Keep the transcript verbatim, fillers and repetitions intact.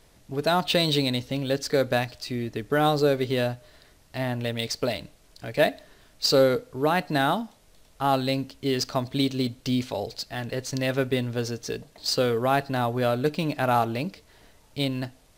Without changing anything, let's go back to the browser over here and let me explain. Okay, so right now our link is completely default and it's never been visited. So right now we are looking at our link in